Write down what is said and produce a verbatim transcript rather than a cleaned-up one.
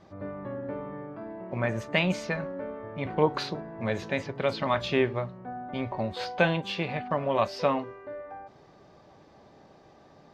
Uma existência em fluxo, uma existência transformativa, em constante reformulação.